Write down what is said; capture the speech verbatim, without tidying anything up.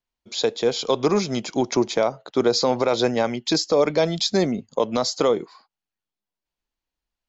przecież odróżnić uczucia, które są wrażeniami czysto organicznymi, od nastrojów.